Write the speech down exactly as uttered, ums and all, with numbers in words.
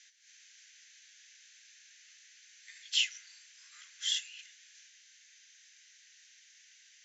Ничего, хороший.